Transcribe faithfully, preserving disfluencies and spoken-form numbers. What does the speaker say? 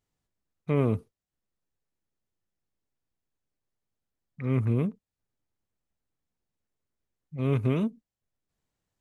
Hum, uhum, uhum.